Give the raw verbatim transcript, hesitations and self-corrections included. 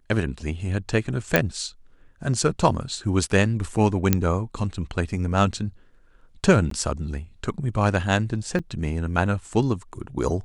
Evidently he had taken offence, and Sir Thomas, who was then before the window contemplating the mountain, turned suddenly, took me by the hand, and said to me in a manner full of good will,